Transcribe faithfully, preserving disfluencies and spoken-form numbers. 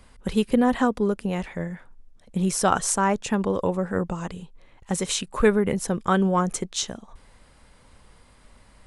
But he could not help looking at her, and he saw a sigh tremble over her body, as if she quivered in some unwanted chill.